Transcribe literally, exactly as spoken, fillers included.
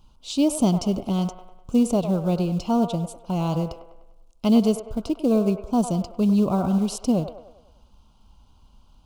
She assented, and, pleased at her ready intelligence, I added, "And it is particularly pleasant when you are understood."